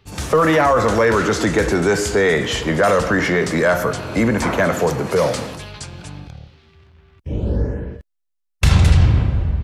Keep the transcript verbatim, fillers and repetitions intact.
thirty hours of labor just to get to this stage. You've got to appreciate the effort, even if you can't afford the bill.